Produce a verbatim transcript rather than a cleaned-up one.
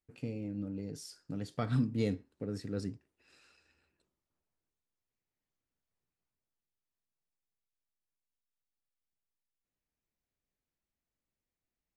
que no les, no les pagan bien, por decirlo así.